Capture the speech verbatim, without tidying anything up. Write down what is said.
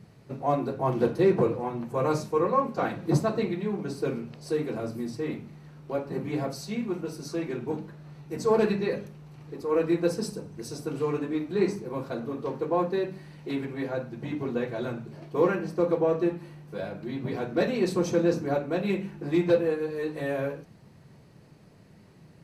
on the, on the table on, for us for a long time. It's nothing new Mister Segal has been saying. What we have seen with Mister Segal's book, it's already there. It's already in the system. The system's already been placed. Ibn Khaldun talked about it. Even we had the people like Alan Torrance talk about it. Uh, we, we had many socialists, we had many leaders. Uh, uh,